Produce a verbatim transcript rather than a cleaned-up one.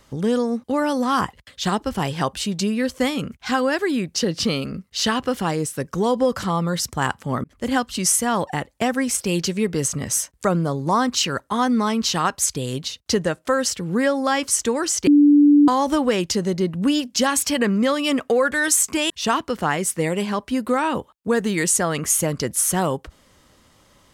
Little or a lot, Shopify helps you do your thing, however you cha-ching. Shopify is the global commerce platform that helps you sell at every stage of your business. From the launch your online shop stage to the first real-life store stage, all the way to the did we just hit a million orders stage. Shopify's there to help you grow. Whether you're selling scented soap